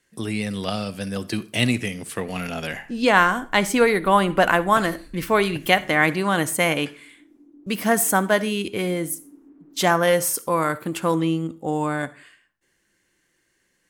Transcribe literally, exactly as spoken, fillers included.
in love and they'll do anything for one another. Yeah, I see where you're going, but I want to, before you get there, I do want to say, because somebody is jealous or controlling or